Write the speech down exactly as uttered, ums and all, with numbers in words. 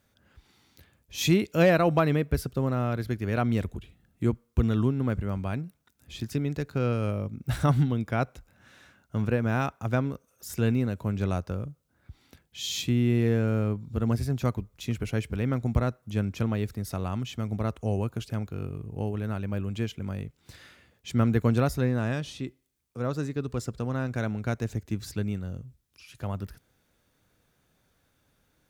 Și ăia erau banii mei pe săptămâna respectivă, era miercuri. Eu până luni nu mai primeam bani și țin minte că am mâncat în vremea aia, aveam slănină congelată și rămăsesem ceva cu cincisprezece-șaisprezece lei, mi-am cumpărat gen cel mai ieftin salam și mi-am cumpărat ouă, că știam că ouăle na, le mai lungești, le mai... și mi-am decongelat slănina aia și vreau să zic că după săptămâna aia în care am mâncat efectiv slănină și cam atât